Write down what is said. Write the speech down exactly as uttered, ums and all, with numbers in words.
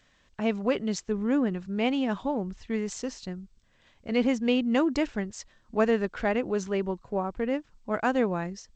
I have witnessed the ruin of many a home through this system, and it has made no difference whether the credit was labeled cooperative or otherwise.